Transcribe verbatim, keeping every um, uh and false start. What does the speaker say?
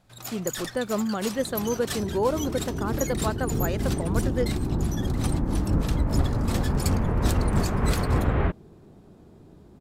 இந்த புத்தகம் மனித சமூகத்தின் கோர முகத்தை காட்டுறத பார்த்தா பயத்தை கொமட்டுது.